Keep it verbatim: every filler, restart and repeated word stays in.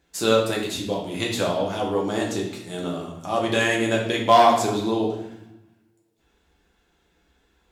So I'm thinking she bought me a hitch-all. How romantic. And uh, I'll be dang, in that big box, there was a little